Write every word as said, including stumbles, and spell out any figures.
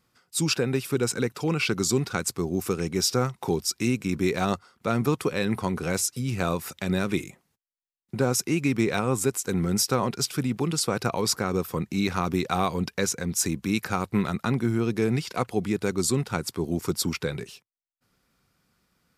Zuständig für das elektronische Gesundheitsberufe-Register, kurz E G B R, beim virtuellen Kongress eHealth N R W. Das E G B R sitzt in Münster und ist für die bundesweite Ausgabe von E H B A und S M C B-Karten an Angehörige nicht approbierter Gesundheitsberufe zuständig.